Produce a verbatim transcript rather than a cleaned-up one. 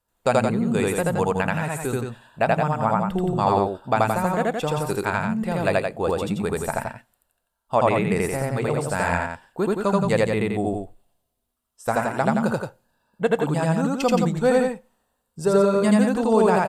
Toàn những người dân một nắng hai sương đã ngoan ngoãn thu màu bàn giao đất cho dự án theo lệnh của chính quyền xã. Họ đến để xem mấy ông già quyết không nhận đền bù. Giá lắm cơ, đất của nhà nước cho mình thuê, giờ nhà nước thu hồi lại